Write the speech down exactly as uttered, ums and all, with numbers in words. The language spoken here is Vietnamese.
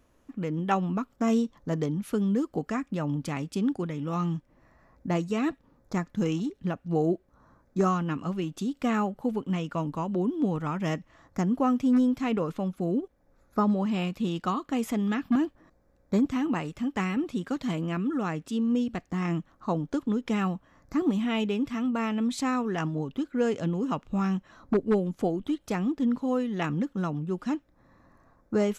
Định Đông Bắc Tây là đỉnh phân nước của các dòng chảy chính của Đài Loan. Đại Giáp, Trạc Thủy, Lập Vụ. Do nằm ở vị trí cao, khu vực này còn có bốn mùa rõ rệt, cảnh quan thiên nhiên thay đổi phong phú. Vào mùa hè thì có cây xanh mát mắt. Đến tháng bảy, tháng tám thì có thể ngắm loài chim mi bạch tàng, hồng tước núi cao. Tháng mười hai đến tháng ba năm sau là mùa tuyết rơi ở núi Hợp Hoang, một nguồn phủ tuyết trắng tinh khôi làm nức lòng du khách. Về